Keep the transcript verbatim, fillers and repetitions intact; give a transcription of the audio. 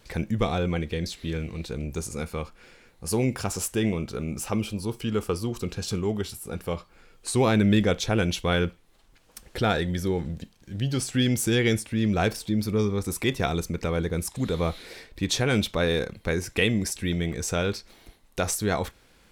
Ich kann überall meine Games spielen und ähm, das ist einfach so ein krasses Ding und ähm, es haben schon so viele versucht und technologisch ist es einfach so eine mega Challenge, weil klar, irgendwie so Videostreams, Serienstream, Livestreams oder sowas, das geht ja alles mittlerweile ganz gut, aber die Challenge bei, bei Gaming-Streaming ist halt, dass du ja auf